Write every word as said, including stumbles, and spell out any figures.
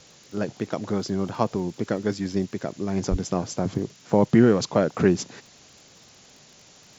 like pick up girls, you know, how to pick up girls using pick up lines, all this kind of stuff. For a period, it was quite a craze.